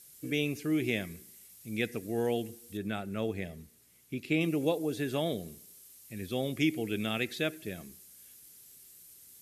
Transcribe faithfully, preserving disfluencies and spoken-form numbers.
being through him, and yet the world did not know him. He came to what was his own, and his own people did not accept him.